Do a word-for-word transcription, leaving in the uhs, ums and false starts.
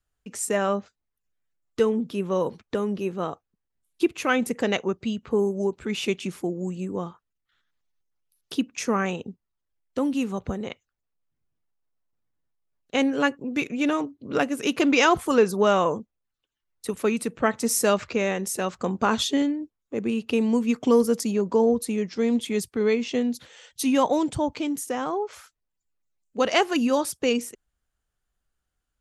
self, don't give up. Don't give up. Keep trying to connect with people who appreciate you for who you are. Keep trying. Don't give up on it. And like, you know, like it can be helpful as well to for you to practice self-care and self-compassion. Maybe it can move you closer to your goal, to your dream, to your aspirations, to your own talking self. Whatever your space is.